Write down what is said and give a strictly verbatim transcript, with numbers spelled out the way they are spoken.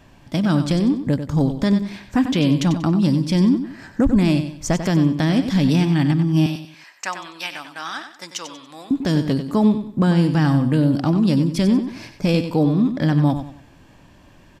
Tế bào trứng được thụ tinh phát triển trong ống dẫn trứng. Lúc này sẽ cần tới thời gian là năm ngày. Trong giai đoạn đó, tinh trùng muốn từ tử cung bơi vào đường ống dẫn trứng thì cũng là một